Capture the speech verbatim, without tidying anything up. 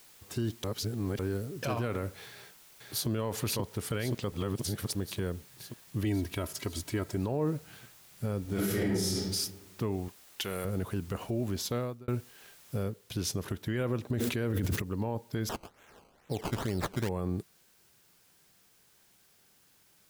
Tika tidigare där. Som jag har förstått det förenklat, det finns mycket vindkraftskapacitet i norr. Det finns stort energibehov i söder. Priserna fluktuerar väldigt mycket, vilket är problematiskt. Och det finns då en